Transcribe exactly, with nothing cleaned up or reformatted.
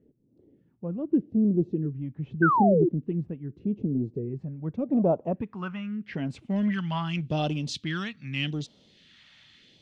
Well, I love the theme of this interview because there's so many different things that you're teaching these days. And we're talking about epic living, transform your mind, body, and spirit. And Amber's